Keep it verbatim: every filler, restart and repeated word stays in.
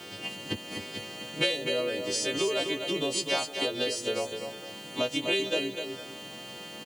Bene Laurentiis, è l'ora che tu non scappi all'estero, ma ti prenda